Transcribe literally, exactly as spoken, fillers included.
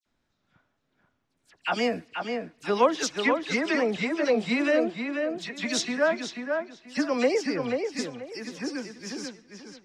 I mean, I mean, the Lord just the Lord giving and giving and giving and giving. Did you see that? Did you see that? He's amazing. He's amazing. This is this is this is